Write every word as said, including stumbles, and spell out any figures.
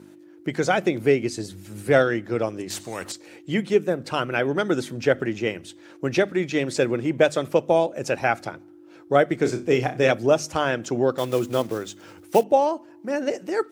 because I think Vegas is very good on these sports. You give them time, and I remember this from Jeopardy James. When Jeopardy James said when he bets on football, it's at halftime, right? Because they, ha- they have less time to work on those numbers. Football, man, they, they're